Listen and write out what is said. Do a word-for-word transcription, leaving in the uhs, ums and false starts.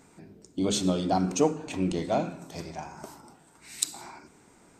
이것이 너희 남쪽 경계가 되리라.